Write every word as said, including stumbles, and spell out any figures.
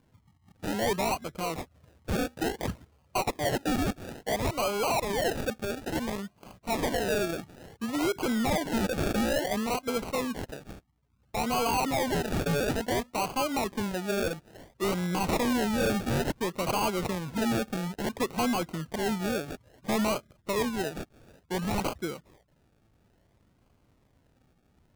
You know that because and I'm a lot of those people, I mean, hallelujah. You can know this and not be a seamstress. I know, I know this, that's by homemaking the word in my senior year in high school, because I was in homemaking, I took homemaking three years, homework three years in high school.